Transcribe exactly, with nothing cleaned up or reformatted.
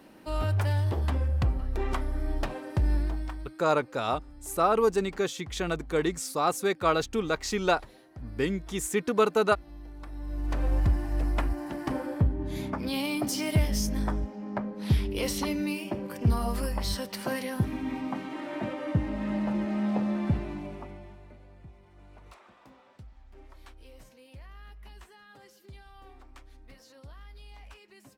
ಸರ್ಕಾರಕ್ಕ ಸಾರ್ವಜನಿಕ ಶಿಕ್ಷಣದ್ ಕಡಿಗ್ ಸಾಸ್ವೆ ಕಾಳಷ್ಟು ಲಕ್ಷಿಲ್ಲ. ಬೆಂಕಿ ಸಿಟ್ ಬರ್ತದ.